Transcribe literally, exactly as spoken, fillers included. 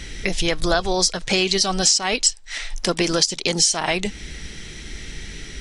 If you have levels of pages on the site, they'll be listed inside.